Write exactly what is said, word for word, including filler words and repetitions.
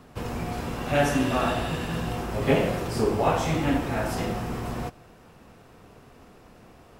Passing by. Okay? So watch your hand passing.